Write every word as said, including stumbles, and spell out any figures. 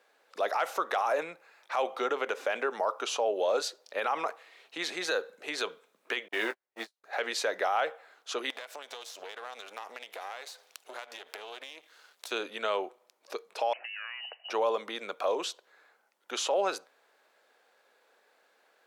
Like, I've forgotten how good of a defender Marc Gasol was, and I'm not. He's he's a he's a big dude. He's a heavy-set guy, so he definitely throws his weight around. There's not many guys who have the ability to, you know, th- toss Joel Embiid in the post. Gasol has